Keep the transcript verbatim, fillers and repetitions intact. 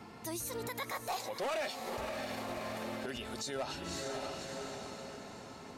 と一緒に戦って。断れ。不義不忠は